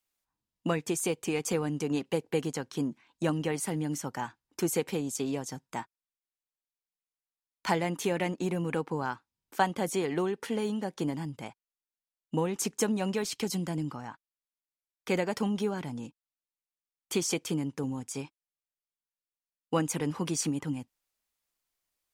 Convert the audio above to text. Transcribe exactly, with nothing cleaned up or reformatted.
멀티세트의 재원 등이 빽빽이 적힌 연결 설명서가 두세 페이지 이어졌다. 발란티어란 이름으로 보아 판타지 롤플레잉 같기는 한데 뭘 직접 연결시켜준다는 거야. 게다가 동기화라니. 티씨티는 또 뭐지? 원철은 호기심이 동했다.